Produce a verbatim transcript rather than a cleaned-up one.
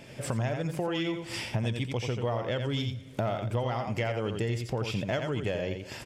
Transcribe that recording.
from heaven for you, and that people should go out every uh, go out and gather a day's portion every day,